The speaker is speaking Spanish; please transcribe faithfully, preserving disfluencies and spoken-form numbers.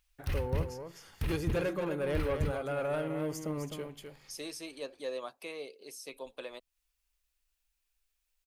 box. Yo sí te recomendaría el box, la, la verdad a mí me gustó mucho. Sí, sí, y, y además que se complementa